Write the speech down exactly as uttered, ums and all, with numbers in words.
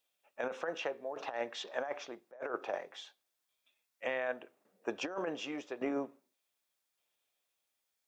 And the French had more tanks and actually better tanks. And the Germans used a new